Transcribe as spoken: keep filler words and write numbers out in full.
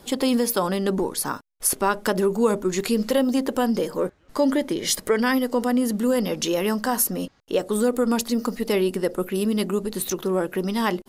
që të investonin në bursa. SPAK ka dërguar për gjykim trembëdhjetë të pandehur. Konkretisht, pronarin e kompanisë Blue Energy, Arion Kasmi, i akuzuar për mashtrim kompjuterik dhe për krijimin e grupit të strukturuar kriminal.